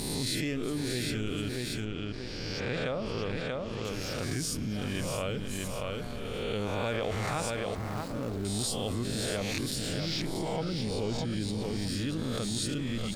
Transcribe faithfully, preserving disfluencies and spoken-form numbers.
spielen irgendwelche, irgendwelche ja, oder ja, Journalisten in dem Fall, in dem Fall, äh, weil wir auch einen Hass, weil wir auch einen Hass, also wir müssen auch wirklich, ja, wirklich kommen, die Leute, die so organisieren, und dann müssen wir die